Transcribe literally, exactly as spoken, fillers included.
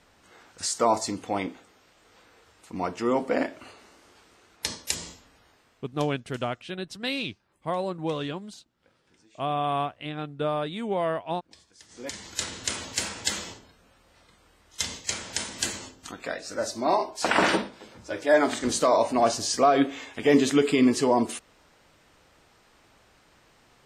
a starting point for my drill bit. With no introduction, it's me, Harland Williams, uh, and uh, you are on. Okay, so that's marked. So again, I'm just going to start off nice and slow. Again, just looking until I'm